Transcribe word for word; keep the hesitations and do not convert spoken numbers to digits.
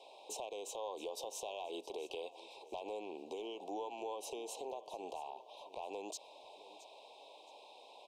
세 살에서 여섯 살 아이들에게 나는 늘 무엇 무엇을 생각한다 라는